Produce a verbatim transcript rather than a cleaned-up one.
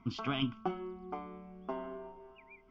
strength.